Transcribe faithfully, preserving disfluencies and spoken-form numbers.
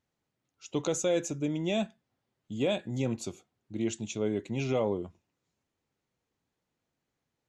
Что касается до меня, я немцев, грешный человек, не жалую.